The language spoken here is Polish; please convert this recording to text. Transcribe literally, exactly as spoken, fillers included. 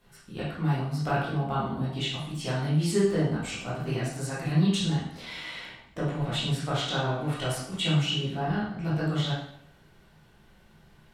jak mają z Barackiem Obamą jakieś oficjalne wizyty, na przykład wyjazdy zagraniczne. To było właśnie zwłaszcza wówczas uciążliwe, dlatego że